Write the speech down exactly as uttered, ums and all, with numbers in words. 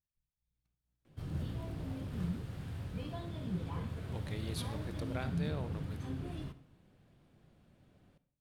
Ok, ¿es un objeto grande o un objeto?